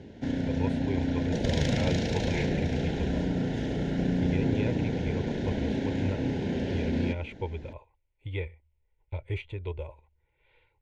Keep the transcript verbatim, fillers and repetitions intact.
Vo svojom dome sa kráľ pozrie príkvitok. Je nejaký výrok od Hospodina? Jeremiáš povedal: Je. A ešte dodal: